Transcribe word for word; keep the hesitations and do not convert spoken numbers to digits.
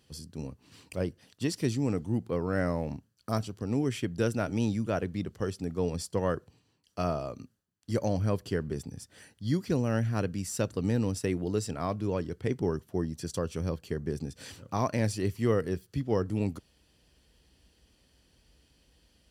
else is doing. Like, just because you're in a group around entrepreneurship does not mean you got to be the person to go and start um, your own healthcare business. You can learn how to be supplemental and say, well, listen, I'll do all your paperwork for you to start your healthcare business. Yep. I'll answer if you're if people are doing good.